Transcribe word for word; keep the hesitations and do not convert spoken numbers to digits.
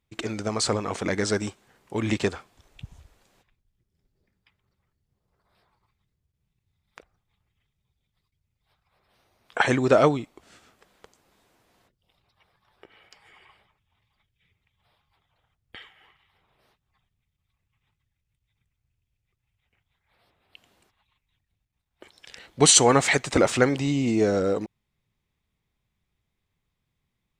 الويك اند ده مثلا او في الاجازه دي؟ قول لي كده. حلو ده قوي. بص، هو انا في حته الافلام دي